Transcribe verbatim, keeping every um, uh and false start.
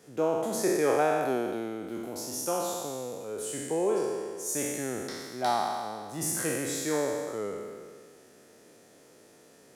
Dans tous ces théorèmes de, de, de consistance, ce qu'on euh, suppose, c'est que la distribution que